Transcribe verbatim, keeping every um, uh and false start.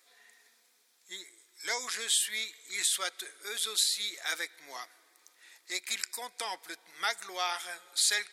Là où je suis, ils soient eux aussi avec moi, et qu'ils contemplent ma gloire, celle